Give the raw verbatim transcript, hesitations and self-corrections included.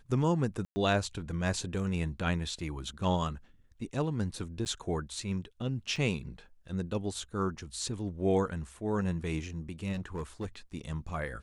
The moment that the last of the Macedonian dynasty was gone, the elements of discord seemed unchained, and the double scourge of civil war and foreign invasion began to afflict the empire.